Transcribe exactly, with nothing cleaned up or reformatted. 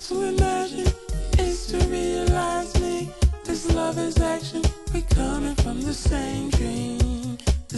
To imagine is to realize me. This love is action. We coming from the same dream.